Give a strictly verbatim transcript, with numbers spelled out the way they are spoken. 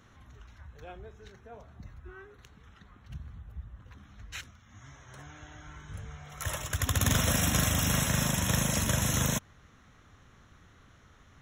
Is that Missus Attila?